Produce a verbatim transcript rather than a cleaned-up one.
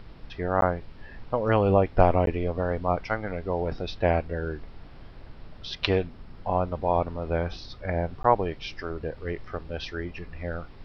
here. I don't really like that idea very much. I'm going to go with a standard skid on the bottom of this and probably extrude it right from this region here.